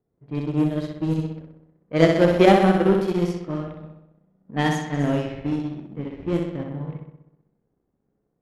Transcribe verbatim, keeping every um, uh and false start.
il Divino Spirito e la tua fiamma bruci le scorie, nascano i figli del fiat d'amore.